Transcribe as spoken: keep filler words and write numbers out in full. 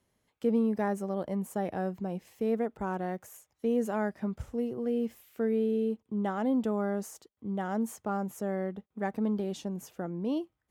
giving you guys a little insight of my favorite products. These are completely free, non-endorsed, non-sponsored recommendations from me.